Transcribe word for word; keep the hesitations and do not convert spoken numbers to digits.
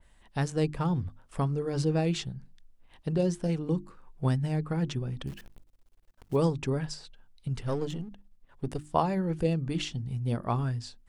as they come from the reservation, and as they look when they are graduated, well-dressed, intelligent, with the fire of ambition in their eyes,